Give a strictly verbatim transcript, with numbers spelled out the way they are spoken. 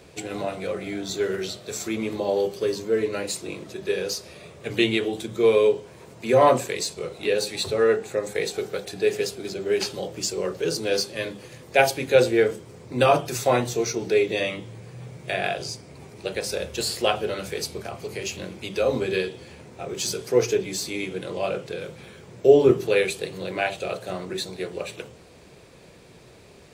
among our users. The freemium model plays very nicely into this, and being able to go beyond Facebook. Yes, we started from Facebook, but today Facebook is a very small piece of our business, and that's because we have not defined social dating as, like I said, just slap it on a Facebook application and be done with it, uh, which is an approach that you see even a lot of the older players taking, like Match dot com recently have launched